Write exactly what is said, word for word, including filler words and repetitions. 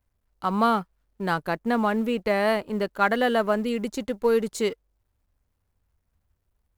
அம்மா, நான் கட்டுன மண் வீட்ட இந்த கடல் அல வந்து இடிச்சிட்டு போயிடுச்சு.